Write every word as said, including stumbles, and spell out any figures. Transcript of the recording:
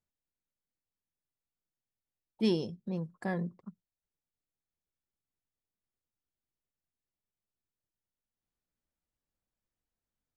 Sí, me encanta.